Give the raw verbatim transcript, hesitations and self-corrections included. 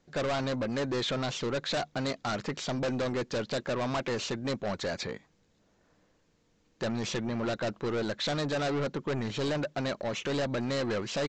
કરવા અને બંને દેશોના સુરક્ષા અને આર્થિક સંબંધો અંગે ચર્ચા કરવા માટે સિડની પહોંચ્યા છે. તેમની સિડની મુલાકાત પૂર્વે લક્ષાને જણાવ્યું હતું કે ન્યૂઝીલેન્ડ અને ઓસ્ટ્રેલિયા બંને વ્યવસાયિક